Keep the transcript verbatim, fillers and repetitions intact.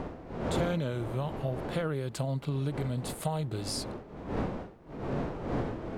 turnover of periodontal ligament fibers.